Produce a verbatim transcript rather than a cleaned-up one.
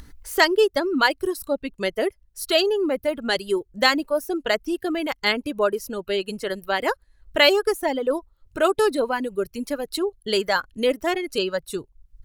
సంగీతం microscopic method, staining method మరియు దాని కోసం ప్రత్యేకమైన యాంటీబాడీస్ను ఉపయోగించడం ద్వారా ప్రయోగశాలలో ప్రోటోజోవాను గుర్తించవచ్చు లేదా నిర్ధారణ చేయవచ్చు.